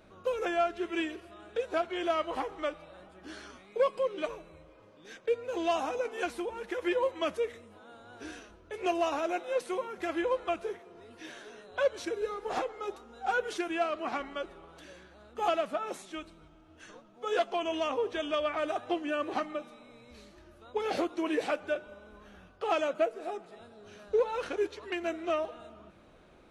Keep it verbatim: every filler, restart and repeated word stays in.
قال يا جبريل اذهب إلى محمد وقل له إن الله لن يسوءك في أمتك، إن الله لن يسوءك في أمتك، أبشر يا محمد، أبشر يا محمد. قال فأسجد، فيقول الله جل وعلا قم يا محمد، ويحد لي حدا. قال فاذهب وأخرج من النار